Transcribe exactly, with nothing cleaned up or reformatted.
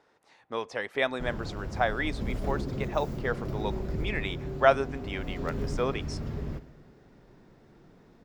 Military family members and retirees would be forced to get health care from the local community rather than D O D-run facilities.